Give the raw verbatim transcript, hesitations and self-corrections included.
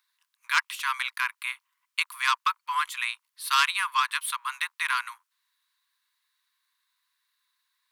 ਗੱਠ ਸ਼ਾਮਿਲ ਕਰਕੇ ਇੱਕ ਵਿਆਪਕ ਪਹੁੰਚ ਲਈ ਸਾਰੀਆਂ ਵਾਜਬ ਸੰਬੰਧਿਤ ਧਿਰਾਂ ਨੂੰ